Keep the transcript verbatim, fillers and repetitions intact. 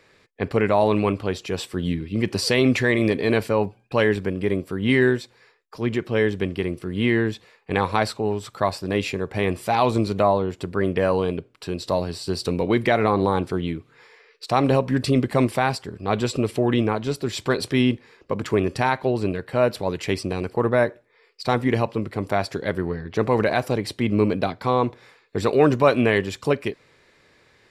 and put it all in one place just for you. You can get the same training that N F L players have been getting for years, collegiate players have been getting for years, and now high schools across the nation are paying thousands of dollars to bring Dale in to, to install his system, but we've got it online for you. It's time to help your team become faster, not just in the forty, not just their sprint speed, but between the tackles and their cuts while they're chasing down the quarterback. It's time for you to help them become faster everywhere. Jump over to athletic speed movement dot com. There's an orange button there. Just click it.